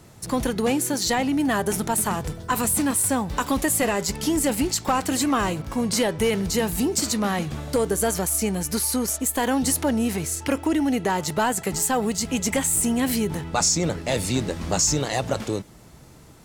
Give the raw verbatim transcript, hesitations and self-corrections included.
contra doenças já eliminadas no passado. A vacinação acontecerá de quinze a vinte e quatro de maio, com o dia D no dia vinte de maio. Todas as vacinas do SUS estarão disponíveis. Procure uma unidade básica de saúde e diga sim à vida. Vacina é vida. Vacina é pra todos.